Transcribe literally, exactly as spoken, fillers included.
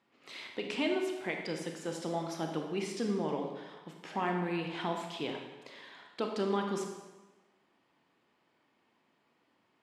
But can this practice exist alongside the Western model of primary health care? Doctor Michael